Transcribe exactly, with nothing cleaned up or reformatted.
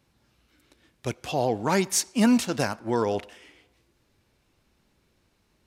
But Paul writes into that world